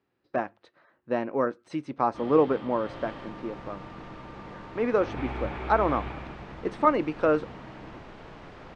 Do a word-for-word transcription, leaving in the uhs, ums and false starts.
respect than, or Tsitsipas a little bit more respect than Tiafoe. Maybe those should be flipped. I don't know. It's funny because